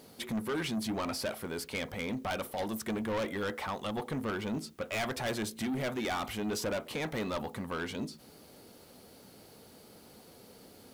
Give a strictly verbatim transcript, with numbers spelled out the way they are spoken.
Conversions you want to set for this campaign. By default, it's going to go at your account level conversions, but advertisers do have the option to set up campaign level conversions.